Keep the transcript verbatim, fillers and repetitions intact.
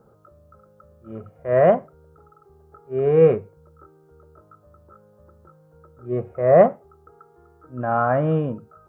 ये है eight, ये है nine,